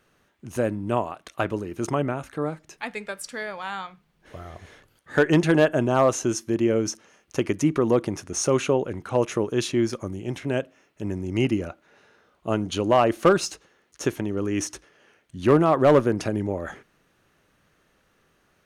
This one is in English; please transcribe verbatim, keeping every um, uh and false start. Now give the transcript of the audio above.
than not, I believe. Is my math correct? I think that's true. Wow. Wow. Her internet analysis videos take a deeper look into the social and cultural issues on the internet and in the media. On July first, Tiffany released, "You're Not Relevant Anymore."